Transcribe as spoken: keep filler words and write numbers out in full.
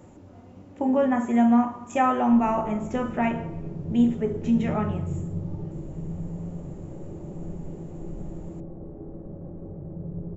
Punggol Nasi Lemak, Xiao Long Bao and Stir Fried Beef with Ginger Onions.